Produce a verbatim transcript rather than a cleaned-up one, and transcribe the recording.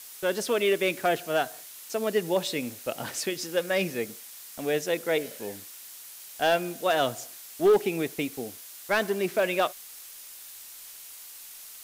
So I just want you to be encouraged by that. Someone did washing for us, which is amazing. And we're so grateful. Um, what else? Walking with people. Randomly phoning up